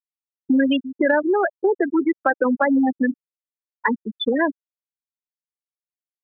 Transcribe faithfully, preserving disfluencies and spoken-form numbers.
Но ведь все равно это будет потом понятно. А сейчас